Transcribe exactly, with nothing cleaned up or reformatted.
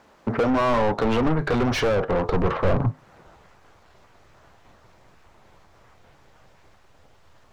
فما هو كان زمان بيتكلموا شعر يعتبر فعلا.